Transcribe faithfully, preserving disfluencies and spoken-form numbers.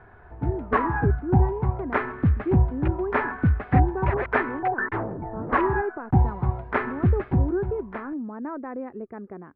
ᱫᱟᱲᱮᱭᱟᱜ ᱞᱮᱠᱟᱱ ᱠᱟᱱᱟ।